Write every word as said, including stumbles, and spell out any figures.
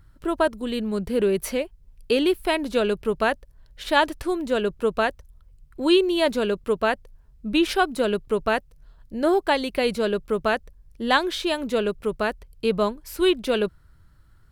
জলপ্রপাতগুলির মধ্যে রয়েছে এলিফ্যান্ট জলপ্রপাত, শাদথুম জলপ্রপাত, উইনিয়া জলপ্রপাত, বিশপ জলপ্রপাত, নোহকালিকাই জলপ্রপাত, লাংশিয়াং জলপ্রপাত এবং সুইট জলপ্রপাত।